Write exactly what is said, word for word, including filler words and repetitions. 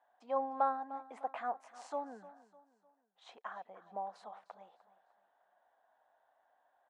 The young man is the Count's son, she added more softly.